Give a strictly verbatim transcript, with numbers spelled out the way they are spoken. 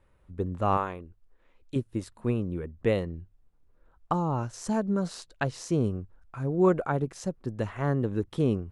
been thine, if his queen you had been. Ah, sad must I sing, I would I'd accepted the hand of the king,